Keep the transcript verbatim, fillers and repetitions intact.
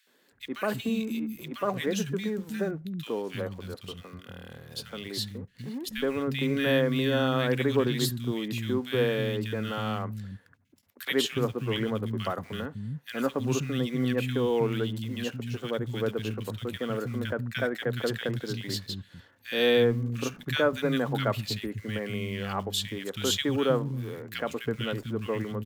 Υπάρχει, υπάρχει, υπάρχουν γαίτες οι οποίοι δεν το δέχονται αυτό σαν, σαν λύση. Πιστεύουν ότι είναι μια γρήγορη λύση του YouTube ε, για να κρύψει όλα αυτά τα προβλήματα που υπάρχουν. Ενώ θα μπορούσε να γίνει μια πιο λογική, μια πιο σοβαρή κουβέντα πίσω από αυτό και να βρεθούν κάποιες καλύτερες λύσεις. Ε, προσωπικά δεν έχω κάποια συγκεκριμένη άποψη γι' αυτό. Σίγουρα κάπως πρέπει να λυθεί το πρόβλημα